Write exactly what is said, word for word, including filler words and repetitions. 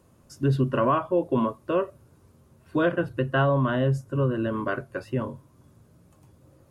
De su trabajo como actor, fue respetado maestro de la embarcación.